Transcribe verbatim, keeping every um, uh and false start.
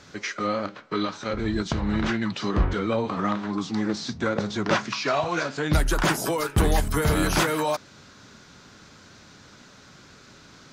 اکبر بالاخره یه جا میبینیم تو رو دلاغر همون روز میرسی درجه بفی شاولت این نگه تو خود تو ما پیش